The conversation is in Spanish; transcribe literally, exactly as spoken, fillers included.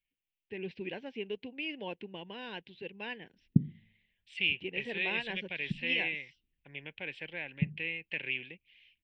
te lo estuvieras haciendo tú mismo, a tu mamá, a tus hermanas, si Sí, tienes eso, eso hermanas, me a tus tías. parece, a mí me parece realmente terrible.